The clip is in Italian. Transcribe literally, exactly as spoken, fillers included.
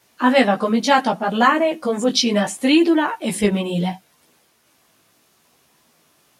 Aveva cominciato a parlare con vocina stridula e femminile.